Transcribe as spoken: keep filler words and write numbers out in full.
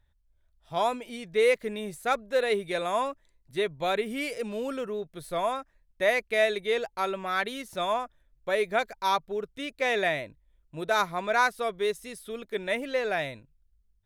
हम ई देखि निःशब्द रहि गेलहुँ जे बड़ही मूल रूपसँ तय कयल गेल अलमारीसँ पैघक आपूर्ति कयलनि मुदा हमरासँ बेसी शुल्क नहि लेलनि।